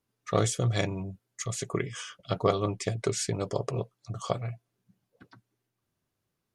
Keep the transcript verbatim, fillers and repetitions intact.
Roes fy mhen dros y gwrych a gwelwn tua dwsin o bobl yn chwarae.